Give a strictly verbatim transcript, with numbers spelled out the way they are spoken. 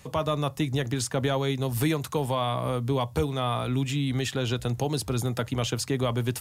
Pada na tych dniach Bielska-Białej no, wyjątkowa była pełna ludzi i myślę, że ten pomysł prezydenta Klimaszewskiego, aby wytworzyć